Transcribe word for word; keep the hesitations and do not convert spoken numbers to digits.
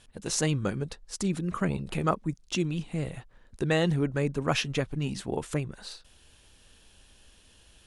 At the same moment, Stephen Crane came up with Jimmy Hare, the man who had made the Russian-Japanese War famous.